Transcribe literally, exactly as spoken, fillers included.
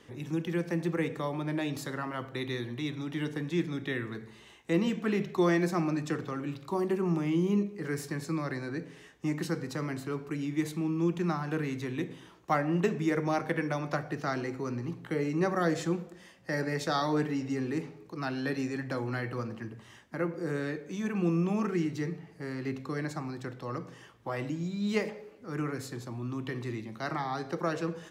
ഇരുന്നൂറ്റി ഇരുപത്തഞ്ച് ബ്രേക്ക് ആകുമ്പോൾ തന്നെ ഇൻസ്റ്റാഗ്രാമിൽ അപ്ഡേറ്റ് ചെയ്തിട്ടുണ്ട് ഇരുന്നൂറ്റി ഇരുപത്തഞ്ച് ഇരുന്നൂറ്റി എഴുപത്. ഇനി ഇപ്പോൾ ലിറ്റ് കോയിനെ സംബന്ധിച്ചിടത്തോളം ലിറ്റ് കോയിൻ്റെ ഒരു മെയിൻ റെസിസ്റ്റൻസ് എന്ന് പറയുന്നത് നിങ്ങൾക്ക് ശ്രദ്ധിച്ചാൽ മനസ്സിലാവും. പ്രീവിയസ് മുന്നൂറ്റി നാല് റീജിയനിൽ പണ്ട് ബിയർ മാർക്കറ്റ് ഉണ്ടാകുമ്പോൾ തട്ടി താലിലേക്ക് വന്നിന്. കഴിഞ്ഞ പ്രാവശ്യവും ഏകദേശം ആ ഒരു രീതിയിൽ നല്ല രീതിയിൽ ഡൗൺ ആയിട്ട് വന്നിട്ടുണ്ട്. കാരണം ഈ ഒരു മുന്നൂറ് റീജിയൻ ലിറ്റ് കോയിനെ സംബന്ധിച്ചിടത്തോളം വലിയ ഒരു റെസിസ്റ്റൻസ് മുന്നൂറ്റഞ്ച് റീജിയൻ. കാരണം ആദ്യത്തെ പ്രാവശ്യം